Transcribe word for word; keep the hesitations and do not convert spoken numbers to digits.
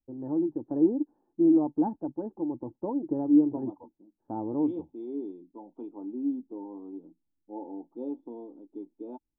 mejor dicho, freír, y lo aplasta pues como tostón y queda bien como rico, así. Sabroso. Sí, sí, con frijolitos o, o queso, que queda